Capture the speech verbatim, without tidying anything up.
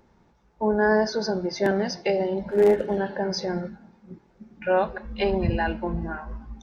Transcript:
Una de sus ambiciones era incluir una canción rock en el álbum nuevo.